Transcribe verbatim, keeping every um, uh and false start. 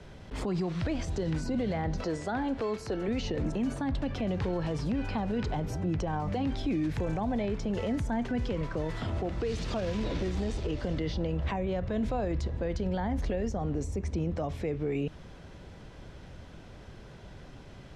For your best in Zululand design-build solutions, Insight Mechanical has you covered at speed dial. Thank you for nominating Insight Mechanical for Best Home Business Air Conditioning. Hurry up and vote. Voting lines close on the sixteenth of February.